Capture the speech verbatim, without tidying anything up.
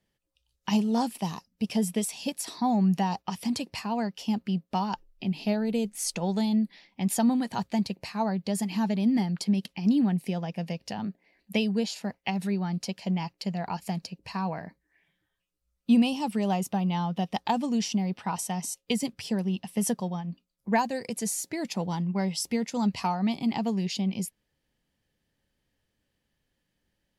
I love that because this hits home that authentic power can't be bought, inherited, stolen, and someone with authentic power doesn't have it in them to make anyone feel like a victim. They wish for everyone to connect to their authentic power. You may have realized by now that the evolutionary process isn't purely a physical one. Rather, it's a spiritual one where spiritual empowerment and evolution is